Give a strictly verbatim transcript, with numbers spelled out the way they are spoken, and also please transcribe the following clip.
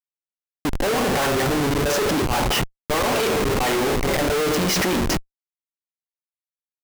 Owned by Yahoo University Arch, Lorong eight Toa Payoh, Admiralty Street.